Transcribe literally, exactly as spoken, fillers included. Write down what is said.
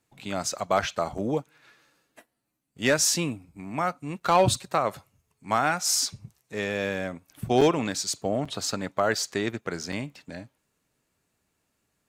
um pouquinho abaixo da rua. E assim, uma, um caos que estava. Mas é, foram nesses pontos, a Sanepar esteve presente, né?